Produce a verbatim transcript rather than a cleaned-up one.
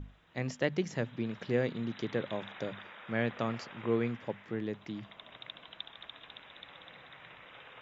And statics have been clear indicator of the marathon's growing popularity.